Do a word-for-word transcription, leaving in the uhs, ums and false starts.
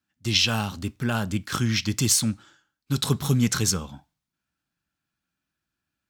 Des jarres, des plats, des cruches, des tessons, notre premier trésor.